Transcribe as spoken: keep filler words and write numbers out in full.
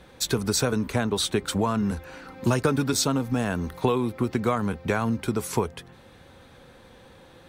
of the seven candlesticks one, like unto the Son of Man, clothed with the garment down to the foot,